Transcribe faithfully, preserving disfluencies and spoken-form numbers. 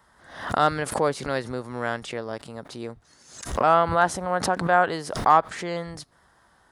Um, and of course, you can always move them around to your liking, up to you. Um, last thing I want to talk about is options.